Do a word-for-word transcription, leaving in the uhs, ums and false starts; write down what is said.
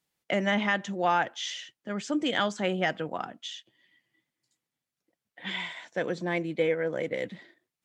and I had to watch, there was something else I had to watch that was ninety day related.